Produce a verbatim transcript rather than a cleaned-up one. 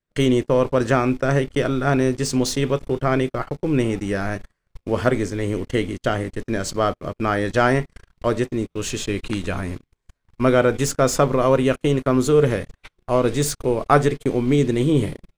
यकीनी तौर पर जानता है कि अल्लाह ने जिस मुसीबत को उठाने का हुक्म नहीं दिया है वो हरगिज़ नहीं उठेगी, चाहे जितने असबाब अपनाए जाएं और जितनी कोशिशें की जाएं। मगर जिसका सब्र और यकीन कमज़ोर है और जिसको अज्र की उम्मीद नहीं है,